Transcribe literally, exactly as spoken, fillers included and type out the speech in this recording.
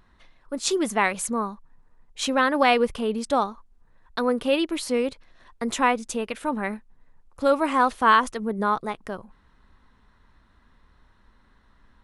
When she was very small, she ran away with Katie's doll, and when Katie pursued and tried to take it from her, Clover held fast and would not let go.